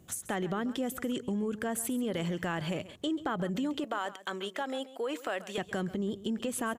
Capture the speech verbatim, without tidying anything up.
तालिबान के अस्करी उमूर का सीनियर एहलकार है। इन पाबंदियों के बाद अमेरिका में कोई फर्द या कंपनी इनके साथ